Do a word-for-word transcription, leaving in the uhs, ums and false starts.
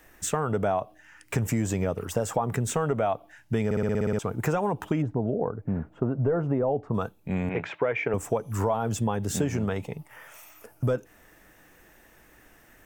concerned about confusing others. That's why I'm concerned about being a, because I want to please the Lord. Mm. So that there's the ultimate mm. expression of what drives my decision making. Mm. But